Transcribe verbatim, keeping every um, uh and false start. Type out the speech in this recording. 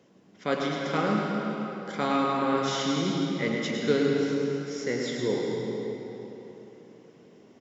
Fajitas, Kamameshi, and Chicken Casserole.